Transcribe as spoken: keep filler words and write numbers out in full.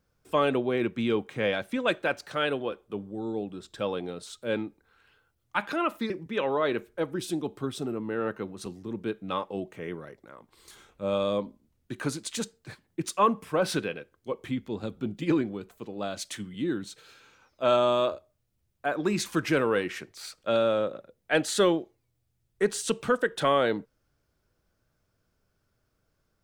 find a way to be okay. I feel like that's kind of what the world is telling us. And I kind of feel it'd be all right if every single person in America was a little bit not okay right now. Um, because it's just, it's unprecedented what people have been dealing with for the last two years, uh, at least for generations. Uh, and so it's the perfect time